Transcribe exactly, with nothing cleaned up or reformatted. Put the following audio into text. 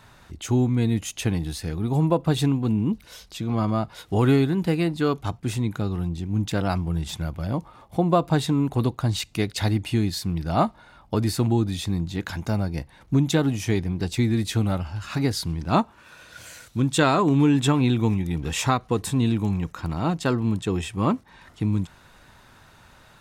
좋은 메뉴 추천해 주세요. 그리고 혼밥 하시는 분 지금 아마 월요일은 되게 저 바쁘시니까 그런지 문자를 안 보내시나 봐요. 혼밥 하시는 고독한 식객 자리 비어 있습니다. 어디서 뭐 드시는지 간단하게 문자로 주셔야 됩니다. 저희들이 전화를 하겠습니다. 문자 우물정 일공육입니다. 샵 버튼 일공육일, 짧은 문자 오십 원, 긴 문자